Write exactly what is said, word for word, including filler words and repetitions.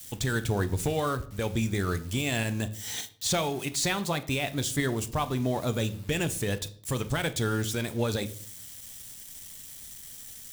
territory before. They'll be there again. So it sounds like the atmosphere was probably more of a benefit for the Predators than it was a